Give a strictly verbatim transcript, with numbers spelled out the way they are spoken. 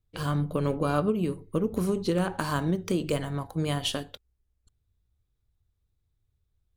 aha mukono gwa buryo orikuvugira aha miti igana makumi ashatu.